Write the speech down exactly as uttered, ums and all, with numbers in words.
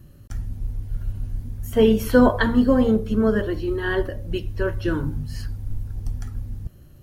Se hizo amigo íntimo de Reginald Victor Jones.